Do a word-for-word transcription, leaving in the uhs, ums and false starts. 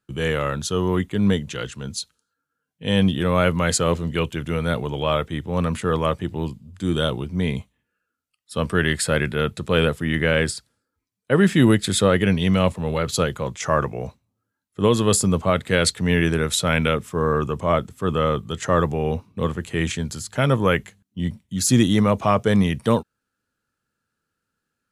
who they are. And so we can make judgments. And, you know, I myself am guilty of doing that with a lot of people, and I'm sure a lot of people do that with me. So I'm pretty excited to, to play that for you guys. Every few weeks or so, I get an email from a website called Chartable. For those of us in the podcast community that have signed up for the pod, for the, the Chartable notifications, it's kind of like you, you see the email pop in, and you don't